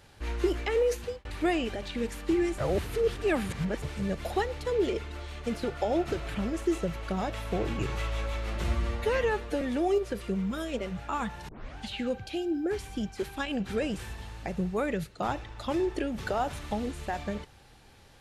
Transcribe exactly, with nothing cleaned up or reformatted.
We earnestly pray that you experience a full rest in a quantum leap into all the promises of God for you. Gird up the loins of your mind and heart as you obtain mercy to find grace by the word of God coming through God's own servant,